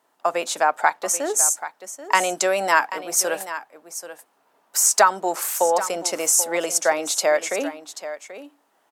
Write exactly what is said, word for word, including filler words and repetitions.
of each of our practices, of each of our practices. And in doing that, and we, in sort doing of that we sort of stumble forth stumble into this really strange, this territory. really strange territory.